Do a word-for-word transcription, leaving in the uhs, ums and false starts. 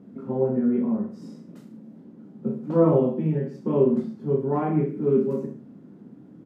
culinary arts. The thrill of being exposed to a variety of foods was